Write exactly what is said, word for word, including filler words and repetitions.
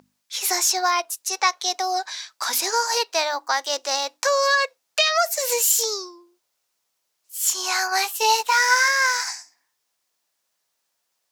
日差しは父だけど、風が吹いてるおかげでとっても涼しい。幸せだ。